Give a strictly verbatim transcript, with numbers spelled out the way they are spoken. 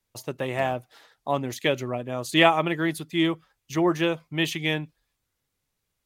that they have on their schedule right now. So, yeah, I'm in agreement with you. Georgia, Michigan,